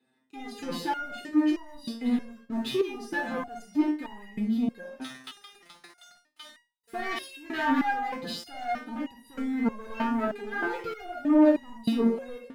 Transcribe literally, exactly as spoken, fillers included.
is to establish rituals and routines that help us get going and keep going. First, you know how I like to start. I like to fill you in what I'm working on. I like to know what you're working on too.